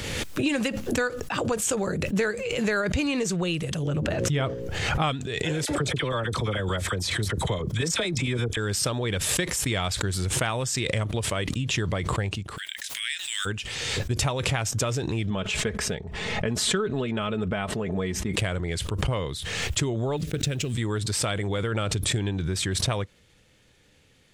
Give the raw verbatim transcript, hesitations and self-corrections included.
you know, they're, what's the word? Their their opinion is weighted a little bit. Yep. Um, in this particular article that I referenced, here's a quote. This idea that there is some way to fix the Oscars is a fallacy amplified each year by cranky critics. By and large, the telecast doesn't need much fixing, and certainly not in the baffling ways the Academy has proposed. To a world of potential viewers deciding whether or not to tune into this year's telecast,